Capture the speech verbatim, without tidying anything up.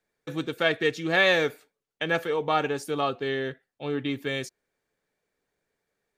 with the fact that you have an Efe Obada that's still out there on your defense.